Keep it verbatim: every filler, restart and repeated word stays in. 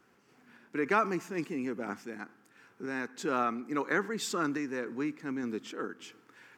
But it got me thinking about that, that, um, you know, every Sunday that we come into church,